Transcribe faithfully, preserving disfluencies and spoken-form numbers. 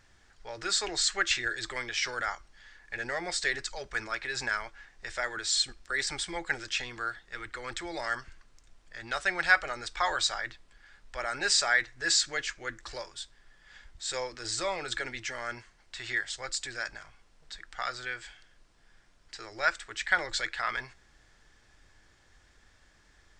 Well, this little switch here is going to short out. In a normal state, it's open like it is now. If I were to spray some smoke into the chamber, it would go into alarm, and nothing would happen on this power side, but on this side, this switch would close. So the zone is going to be drawn to here. So let's do that now. We'll take positive to the left, which kind of looks like common.